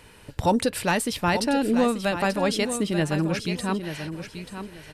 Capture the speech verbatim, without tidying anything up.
Promptet fleißig weiter, Promptet fleißig nur weil, weil wir euch jetzt nicht in der Sendung gespielt haben.